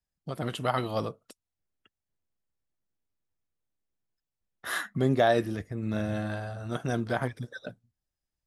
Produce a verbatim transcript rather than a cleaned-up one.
ما تعملش بيها حاجة غلط. بنج عادي، لكن آه، نروح نعمل بيها حاجة تانية لا.